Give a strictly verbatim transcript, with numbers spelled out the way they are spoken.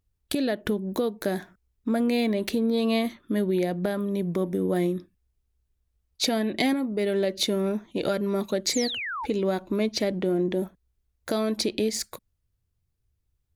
ki latuk gogga ma ngene ki nyinge me wi abam ni Bobi Wine. Con en obedo lacung i ot moko cik pi lwak me Chadongo, Kaunti East.